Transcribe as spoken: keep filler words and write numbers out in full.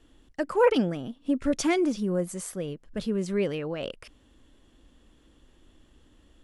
Accordingly, he pretended he was asleep, but he was really awake.